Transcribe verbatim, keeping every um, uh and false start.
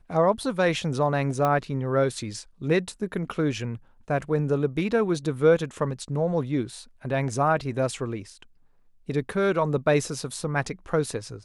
Our observations on anxiety neuroses led to the conclusion that when the libido was diverted from its normal use and anxiety thus released, it occurred on the basis of somatic processes.